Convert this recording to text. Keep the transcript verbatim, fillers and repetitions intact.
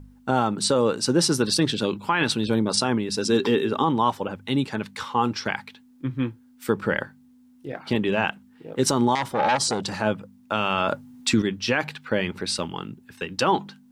Um, so, so this is the distinction. So Aquinas, when he's writing about simony, he says it, it is unlawful to have any kind of contract mm-hmm. for prayer. Yeah. Can't do that. Yep. It's unlawful also to have, uh, to reject praying for someone if they don't